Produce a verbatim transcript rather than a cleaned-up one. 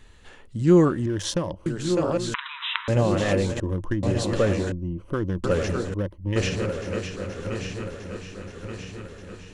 You're yourself. Yourself. Went on adding to her previous pleasure the further pleasure of recognition.